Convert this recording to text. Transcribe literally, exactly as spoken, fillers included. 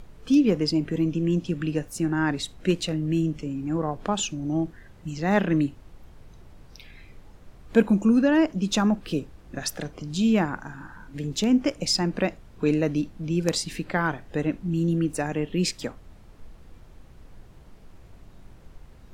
ad esempio rendimenti obbligazionari, specialmente in Europa, sono miserrimi. Per concludere, diciamo che la strategia vincente è sempre quella di diversificare per minimizzare il rischio.